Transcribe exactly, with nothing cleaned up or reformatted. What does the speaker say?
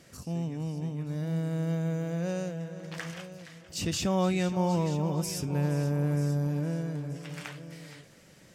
خونه چشای مسلم